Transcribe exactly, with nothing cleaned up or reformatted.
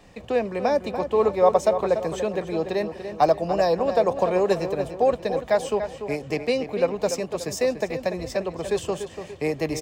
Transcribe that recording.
Esto es emblemático, todo lo que va a pasar con la extensión del Río Tren a la comuna de Lota, los corredores de transporte, en el caso eh, de Penco y la ruta ciento sesenta, que están iniciando procesos eh, de